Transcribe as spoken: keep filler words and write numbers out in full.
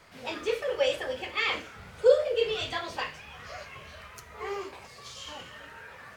and different ways that we can add. Who can give me a doubles fact?